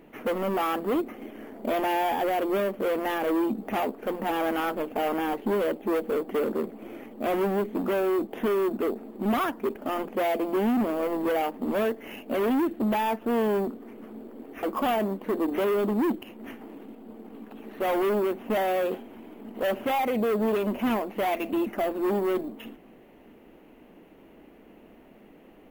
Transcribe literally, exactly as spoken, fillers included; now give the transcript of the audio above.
from the laundry. And I, I got a girlfriend now that we talk sometime in Arkansas now. She had two or four children. And we used to go to the market on Saturday evening when we get off from work. And we used to buy food according to the day of the week. So we would say, well, Saturday we didn't count Saturday because we would